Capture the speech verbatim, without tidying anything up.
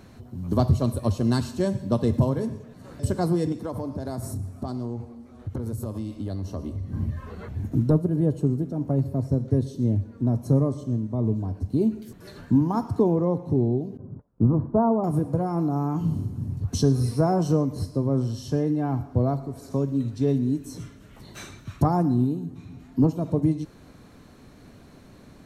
dwa tysiące osiemnaście do tej pory. Przekazuję mikrofon teraz panu prezesowi Januszowi. Dobry wieczór, witam Państwa serdecznie na corocznym Balu Matki. Matką roku została wybrana przez zarząd Stowarzyszenia Polaków Wschodnich Dzielnic pani, można powiedzieć,